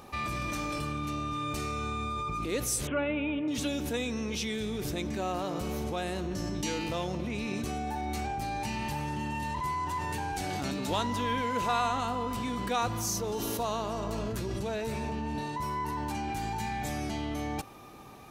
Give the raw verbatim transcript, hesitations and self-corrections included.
It's strange the things you think of when you're lonely, and wonder how you got so far away.